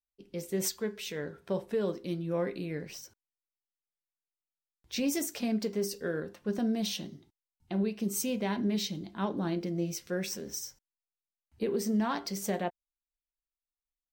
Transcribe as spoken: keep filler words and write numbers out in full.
is this scripture fulfilled in your ears. Jesus came to this earth with a mission, and we can see that mission outlined in these verses. It was not to set up